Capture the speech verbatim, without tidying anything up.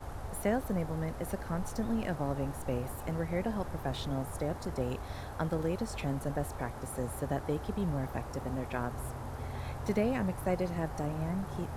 Sales enablement is a constantly evolving space, and we're here to help professionals stay up to date on the latest trends and best practices so that they can be more effective in their jobs. Today, I'm excited to have Diane Ke-